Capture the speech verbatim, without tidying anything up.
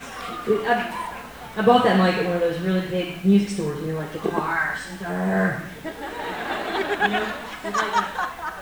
I, I bought that mic at one of those really big music stores, you know, like guitars and you know, like